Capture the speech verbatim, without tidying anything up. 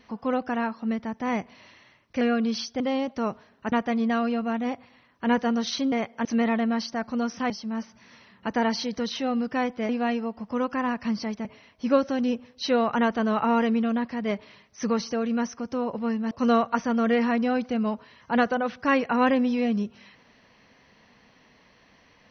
心から褒めたたえ、このようにしてねとあなたに名を呼ばれ、あなたの信で集められましたこの際をします。新しい年を迎えて祝いを心から感謝いたい。日ごとに主をあなたの憐れみの中で過ごしておりますことを覚えます。この朝の礼拝においてもあなたの深い憐れみゆえに